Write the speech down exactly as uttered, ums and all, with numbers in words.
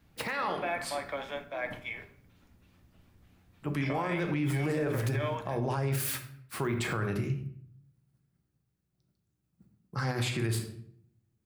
Count! Back, my cousin, back here. It'll be one that we've lived a life for eternity. I ask you this